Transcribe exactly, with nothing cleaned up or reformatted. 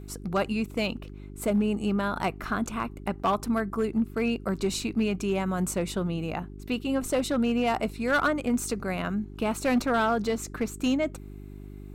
what you think. Send me an email at contact at Baltimore Gluten Free or just shoot me a D M on social media. Speaking of social media, if you're on Instagram, gastroenterologist Christina